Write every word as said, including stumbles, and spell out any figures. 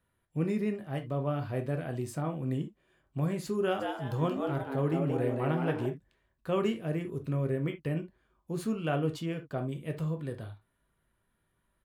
ᱩᱱᱤᱨᱤᱱ ᱟᱡ ᱵᱟᱵᱟ ᱦᱟᱭᱫᱟᱨ ᱟᱞᱤ ᱥᱟᱣ ᱩᱱᱤ ᱢᱚᱦᱤᱥᱩᱨ ᱟᱜ ᱫᱷᱚᱱ ᱟᱨ ᱠᱟᱹᱣᱰᱤ ᱢᱩᱨᱟᱹᱭ ᱢᱟᱲᱟᱝ ᱞᱟᱹᱜᱤᱫ ᱠᱟᱹᱣᱰᱤ ᱟᱹᱨᱤ ᱩᱛᱱᱟᱹᱣ ᱨᱮ ᱢᱤᱫᱴᱮᱱ ᱩᱥᱩᱞ ᱞᱟᱞᱚᱪᱤᱭᱟᱹ ᱠᱟᱹᱢᱤ ᱮᱛᱚᱦᱚᱵ ᱞᱮᱫᱟ ᱾